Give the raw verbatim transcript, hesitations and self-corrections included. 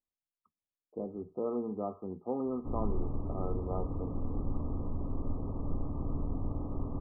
Cassius Sterling and Doctor Napoleon Saunders are the last thing.